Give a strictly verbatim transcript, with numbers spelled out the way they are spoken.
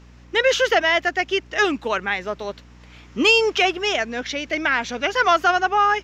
Nem is üzemeltetek itt önkormányzatot. Nincs egy mérnökség, itt egy másod. Ez nem azzal van a baj,